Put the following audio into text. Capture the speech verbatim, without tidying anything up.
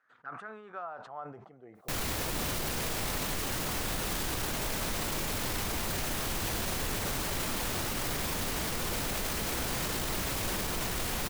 남창희가 정한 느낌도 있고.